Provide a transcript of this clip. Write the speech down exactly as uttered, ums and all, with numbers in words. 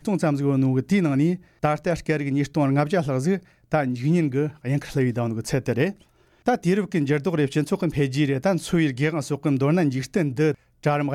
총참즈고 누구 디능니 다르타스케르기 니스톤 갑자라즈 다 니닝거 양클라위다운고 쳇테레 다 디르브킨 저르도그랩친 소금 페지레 단 소일 게가 소금 도난 지스텐데 자르마